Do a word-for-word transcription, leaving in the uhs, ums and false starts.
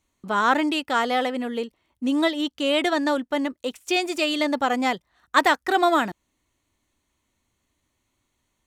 Warranty കാലയളവിനുള്ളിൽ നിങ്ങൾ ഈ കേടുവന്ന ഉൽപ്പന്നം എക്സ്ചേഞ്ച് ചെയ്യില്ലെന്ന് പറഞ്ഞാൽ അത് അക്രമമാണ്.